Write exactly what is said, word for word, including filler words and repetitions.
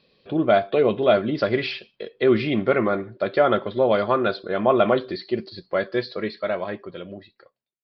Tulve, Toivo Tulev, Liisa Hirš, Eugene Berman, Tatjana Kozlova, Johannes ja Malle Maltis kirjutasid poetess Doris Kareva haikudele muusika.